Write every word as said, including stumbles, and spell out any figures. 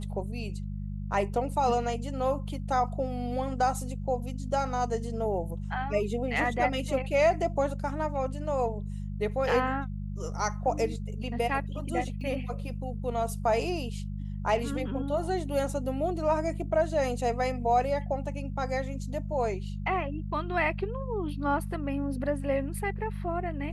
de Covid. Aí estão falando aí de novo que tá com um andaço de Covid danada de novo. Ah, aí ju- ah, deve justamente o ser. quê? Depois do carnaval de novo. Depois eles, Ah, a co- eles eu liberam sabia que todos os deve gringos ser. aqui pro, pro nosso país. Aí eles vêm com Uhum. todas as doenças do mundo e largam aqui pra gente. Aí vai embora e a conta quem paga é a gente depois. É, e quando é que nos, nós também, os brasileiros, não sai pra fora, né?